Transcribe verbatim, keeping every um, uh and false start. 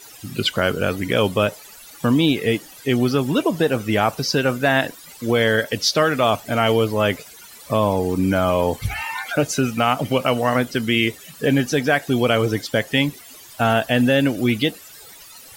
describe it as we go. But for me, it, it was a little bit of the opposite of that, where it started off and I was like, oh no, this is not what I want it to be. And it's exactly what I was expecting. Uh, and then we get